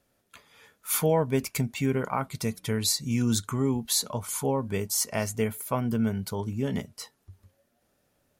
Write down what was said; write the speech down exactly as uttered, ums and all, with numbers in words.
four-bit computer architectures use groups of four bits as their fundamental unit.